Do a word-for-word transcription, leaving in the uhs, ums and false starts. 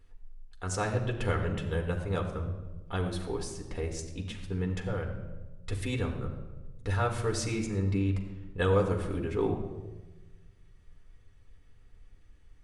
As I had determined to know nothing of them, I was forced to taste each of them in turn, to feed on them, to have for a season indeed no other food at all.